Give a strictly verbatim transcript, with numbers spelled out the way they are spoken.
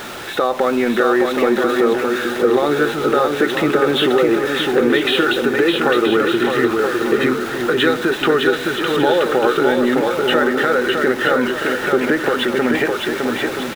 stop on you in various places. So as long as this is about sixteenth of an inch away, and make sure it's the big part of the wheel. If you, if you adjust this towards this smaller part and then you try to cut it, it's going to come, the big part should come and hit.